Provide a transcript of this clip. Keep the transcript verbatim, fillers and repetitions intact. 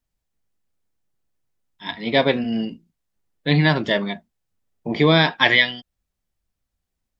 อ่ะอันนี้ก็เป็นเรื่องที่น่าสนใจเหมือนกันผมคิดว่าอาจจะยัง